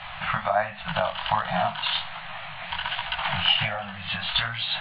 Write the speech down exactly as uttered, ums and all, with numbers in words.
provides about four amps. And here are the resistors.